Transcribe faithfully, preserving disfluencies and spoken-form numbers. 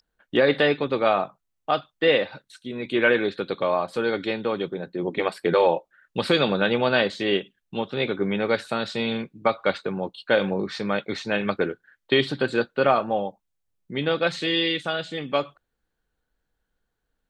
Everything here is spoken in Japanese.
やりたいことがあって突き抜けられる人とかは、それが原動力になって動けますけど、もうそういうのも何もないし、もうとにかく見逃し三振ばっかしても機会も失い、失いまくるっていう人たちだったら、もう見逃し三振ばっ